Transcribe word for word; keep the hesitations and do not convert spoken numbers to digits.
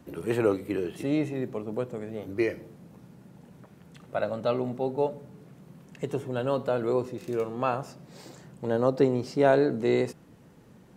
Eso es lo que quiero decir. Sí, sí, por supuesto que sí. Bien. Para contarlo un poco, esto es una nota, luego se hicieron más, una nota inicial de